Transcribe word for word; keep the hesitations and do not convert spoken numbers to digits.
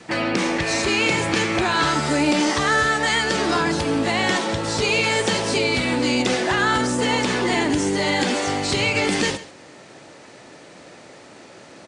She's the prom queen, I'm in the marching band. She is a cheerleader, I'm sitting in the stands. She gets the